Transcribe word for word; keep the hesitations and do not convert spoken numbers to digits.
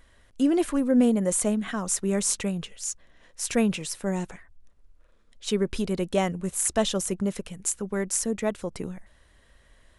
Even if we remain in the same house, we are strangers, strangers forever." She repeated again with special significance the words so dreadful to her.